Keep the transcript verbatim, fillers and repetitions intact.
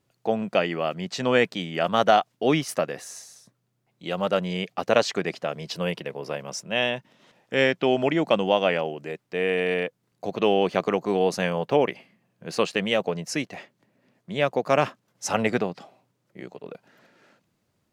今回は道の駅山田オイスタです。山田に新しくできた道の駅でございますね。えーと盛岡の我が家を出て国道ひゃくろく号線を通り、そして宮古に着いて宮古から三陸道ということで、